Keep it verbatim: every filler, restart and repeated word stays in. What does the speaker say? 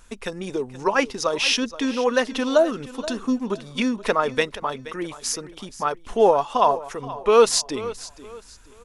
I can neither write as I should do, nor let it alone, for to whom but you can I vent my griefs, and keep my poor heart from bursting?